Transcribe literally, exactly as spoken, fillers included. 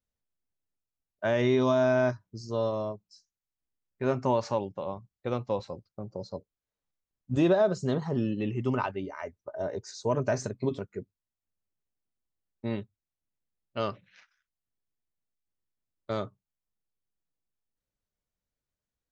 ايوه بالظبط. كده انت وصلت، اه كده انت وصلت، كده انت وصلت. دي بقى بس نعملها لل- للهدوم العاديه عادي بقى، اكسسوار انت عايز تركبه تركبه. امم. اه. اه.